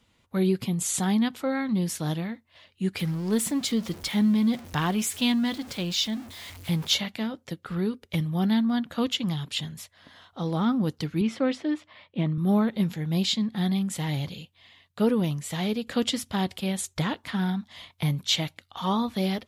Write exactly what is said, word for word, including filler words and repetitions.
where you can sign up for our newsletter, you can listen to the ten-minute body scan meditation, and check out the group and one-on-one coaching options, along with the resources and more information on anxiety. Go to anxiety coaches podcast dot com and check all that